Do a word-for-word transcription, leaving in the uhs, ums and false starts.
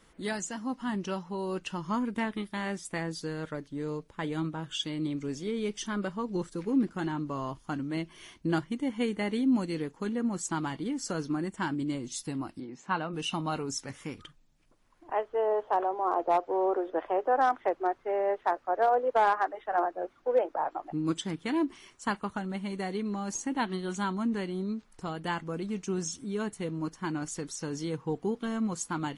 یازده و پنجاه و چهار دقیقه است از رادیو پیام بخش نیمروزی یک شنبه ها گفتگو میکنم با خانم ناهید حیدری، مدیر کل مستمری سازمان تأمین اجتماعی. سلام به شما، روز بخیر. از سلام و ادب و روز بخیر دارم خدمت سرکار عالی و همه شنوندگان خوب این برنامه. متشکرم. سرکار خانم حیدری، ما سه دقیقه زمان داریم تا درباره جزئیات متناسب سازی حقوق مستمرین